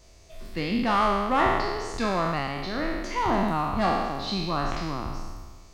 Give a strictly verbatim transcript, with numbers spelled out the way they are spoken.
Think I'll write to the store manager and tell him how helpful she was to us.